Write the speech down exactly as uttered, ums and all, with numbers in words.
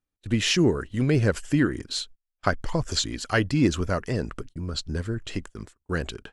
To be sure, you may have theories, hypotheses, ideas without end, but you must never take them for granted.